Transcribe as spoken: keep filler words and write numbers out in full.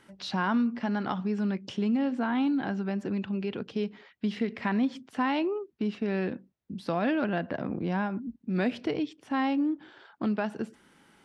Scham kann dann auch wie so eine Klingel sein. Also wenn es irgendwie darum geht, okay, wie viel kann ich zeigen? Wie viel soll oder ja, möchte ich zeigen? Und was ist